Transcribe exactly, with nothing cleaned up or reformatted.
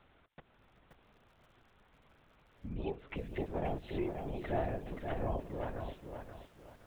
Минская федерация играет в Roblox.